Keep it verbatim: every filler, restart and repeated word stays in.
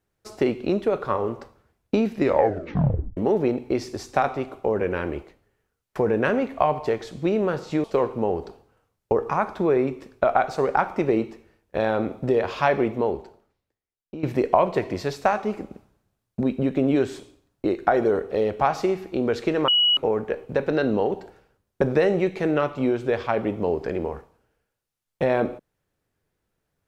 take into account if the object moving is static or dynamic. For dynamic objects, we must use torque mode or actuate, uh, sorry, activate um, the hybrid mode. If the object is static, we, you can use either a passive, inverse kinematic, or de dependent mode, but then you cannot use the hybrid mode anymore. Um,